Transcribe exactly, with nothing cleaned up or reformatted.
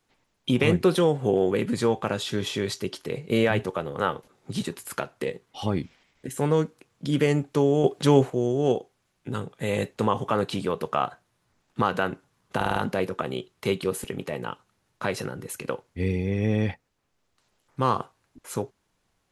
イベはい。ント情報をウェブ上から収集してきて、エーアイ とかのな技術使って、はい。でそのイベントを、情報を、なん、えーっと、まあ、他の企業とか、まあ、団、団体とかに提供するみたいな会社なんですけど、ええ、まあ、そっ